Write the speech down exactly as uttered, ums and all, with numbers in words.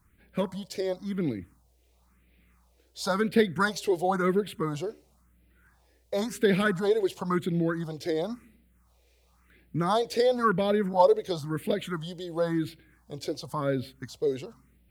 help you tan evenly. Seven, take breaks to avoid overexposure. Eight, stay hydrated, which promotes a more even tan. Nine, tan your body of water because the reflection of U V rays intensifies exposure.